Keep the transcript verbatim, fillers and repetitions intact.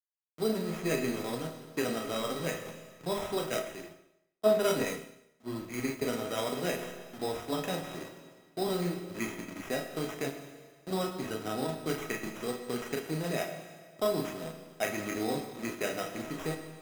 Вынесение генона Tyrannosaurus Rex, босс локации. Андронекс, в мире Tyrannosaurus Rex, босс локации. Уровень двести пятьдесят точка ноль из одного точка пятьсот точка три ноль. Получено один миллион двести одна тысяча